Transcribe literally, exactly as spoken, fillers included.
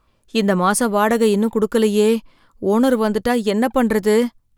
இந்த மாசம் வாடகை இன்னும் குடுக்கலையே, ஓனர் வந்துட்டா என்ன பண்றது?